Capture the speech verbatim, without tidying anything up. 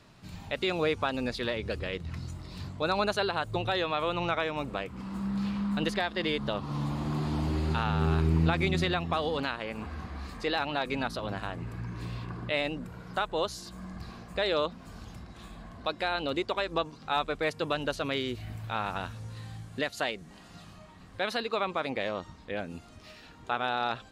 Ito yung way paano na sila i-guide. Unang-una sa lahat, kung kayo marunong na kayo mag-bike, ang diskarte dito, uh, lagi nyo silang pauunahin. Sila ang laging nasa unahan. And tapos kayo, pagka ano, dito kayo uh, pepesto banda sa may uh, left side. Pero sa likuran pa rin kayo. Ayun. Para